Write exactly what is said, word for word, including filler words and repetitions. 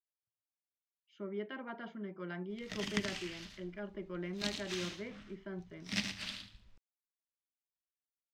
Sobietar Batasuneko Langile Kooperatiben Elkarteko lehendakariorde izan zen.